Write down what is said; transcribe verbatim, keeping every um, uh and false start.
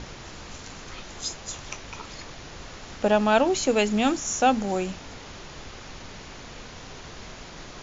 про марусю возьмем с собой